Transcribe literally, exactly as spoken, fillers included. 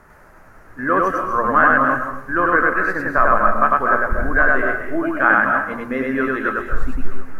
Los romanos lo representaban bajo la figura de Vulcano en medio de los ciclos.